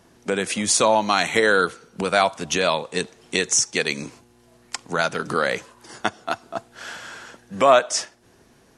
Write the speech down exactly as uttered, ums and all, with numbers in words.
But if you saw my hair without the gel, it it's getting rather gray. But